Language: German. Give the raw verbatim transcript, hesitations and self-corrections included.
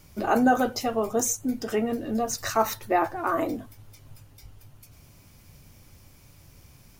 und andere Terroristen dringen in das Kraftwerk ein.